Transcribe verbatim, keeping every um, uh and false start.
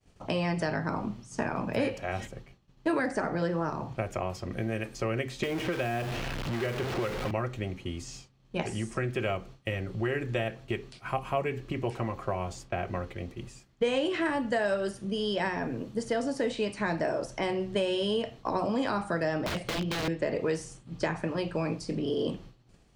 and at our home. So it, fantastic. It works out really well. That's awesome. And then, so in exchange for that, you got to put a marketing piece yes. that you printed up. And where did that get, how, how did people come across that marketing piece? They had those, the um, the sales associates had those, and they only offered them if they knew that it was definitely going to be